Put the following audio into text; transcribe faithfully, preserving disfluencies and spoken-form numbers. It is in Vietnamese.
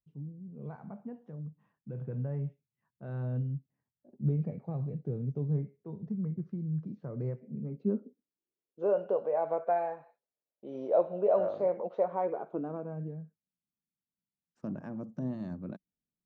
Cũng lạ mắt nhất trong đợt gần đây. Ờ, bên cạnh khoa học viễn tưởng thì tôi thấy tôi cũng thích mấy cái phim kỹ xảo đẹp như ngày trước. Rất ấn tượng với Avatar. Thì ông không biết ông Ờ. xem ông xem hai vạn phần Avatar chưa? Phần Avatar à? Phần